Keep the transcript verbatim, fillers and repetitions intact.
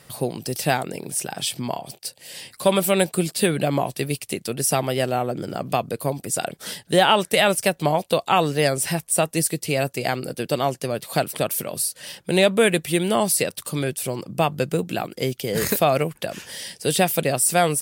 till träning slash mat. Kommer från en kultur där mat är viktigt och detsamma gäller alla mina babbekompisar. Vi har alltid älskat mat och aldrig ens hetsat diskuterat det ämnet utan alltid varit självklart för oss. Men när jag började på gymnasiet kom ut från babbebubblan, a k a förorten, så träffade jag svenska